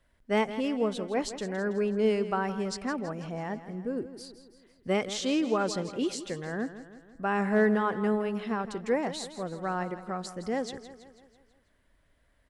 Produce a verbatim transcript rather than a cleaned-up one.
That he was a Westerner we knew by his cowboy hat and boots. That she was an Easterner by her not knowing how to dress for the ride across the desert.